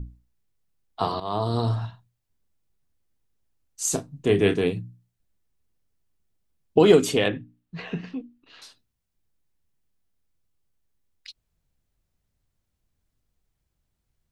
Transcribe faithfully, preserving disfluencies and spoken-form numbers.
啊，是，对对对，我有钱。